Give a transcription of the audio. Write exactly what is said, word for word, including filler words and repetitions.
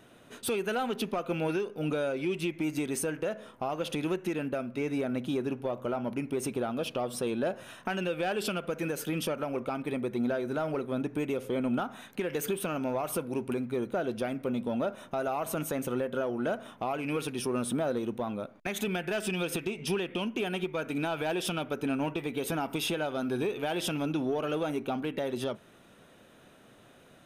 So இதெல்லாம் வச்சு பார்க்கும்போது உங்கள் யூஜி பிஜி ரிசல்ட்டை ஆகஸ்ட் இருபத்தி ரெண்டாம் தேதி அன்னைக்கு எதிர்பார்க்கலாம் அப்படின்னு பேசிக்கிறாங்க ஸ்டாஃப் சைடில். அண்ட் இந்த வேல்யூஷனை பற்றி இந்த ஸ்க்ரீன்ஷாட்லாம் உங்களுக்கு காமிக்கிறேன் பார்த்தீங்களா, இதெல்லாம் உங்களுக்கு வந்து பிடிஎஃப் வேணும்னா கீழே டிஸ்கிரிப்ஷனில் நம்ம வாட்ஸ்அப் குரூப் லிங்க் இருக்குது, அதில் ஜாயின் பண்ணிக்கோங்க. அதில் ஆர்ட்ஸ் அண்ட் சயின்ஸ் ரிலேட்டடாக உள்ள ஆல் யூனிவர்சிட்டி ஸ்டூடெண்ட்ஸுமே அதில் இருப்பாங்க. Next Madras university July twenty அன்னைக்கு பார்த்தீங்கன்னா வேல்யூஷனை பற்றின நோட்டிஃபிகேஷன் அஃபிஷியலாக வந்தது. வேல்யூஷன் வந்து ஓரளவு அங்கே கம்ப்ளீட் ஆகிடுச்சு.